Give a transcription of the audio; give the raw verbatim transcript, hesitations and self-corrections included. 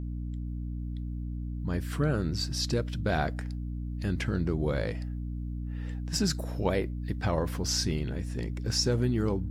My friends stepped back and turned away. This is quite a powerful scene, I think. A seven-year-old